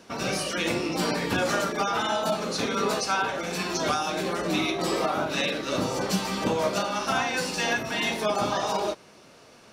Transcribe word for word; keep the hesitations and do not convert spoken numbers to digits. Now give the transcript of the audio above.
The string may never bow to a tyrant while your people are laid low, for the highest debt may fall.